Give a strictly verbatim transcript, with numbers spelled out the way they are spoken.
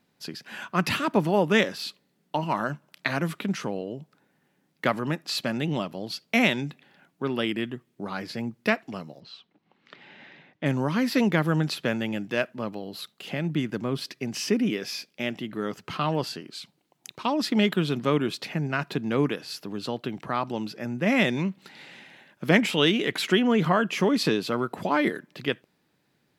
On top of all this are out-of-control government spending levels and related rising debt levels. And rising government spending and debt levels can be the most insidious anti-growth policies. Policymakers and voters tend not to notice the resulting problems, and then, eventually, extremely hard choices are required to get